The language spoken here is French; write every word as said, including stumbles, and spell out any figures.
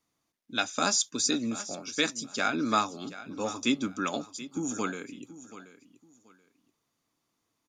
La face possède une frange verticale marron bordée de blanc qui couvre l'œil.